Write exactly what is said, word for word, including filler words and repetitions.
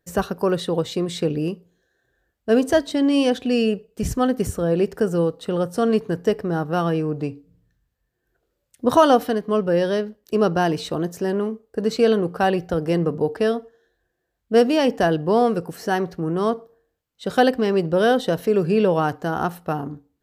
סך הכל השורשים שלי. ומצד שני יש לי תסמונת ישראלית כזאת של רצון להתנתק מהעבר היהודי. בכל אופן, אתמול בערב אמא באה לישון אצלנו כדי שיהיה לנו קל להתארגן בבוקר, והביאה איתה אלבום וקופסה עם תמונות שחלק מהם התברר שאפילו היא לא ראתה אף פעם.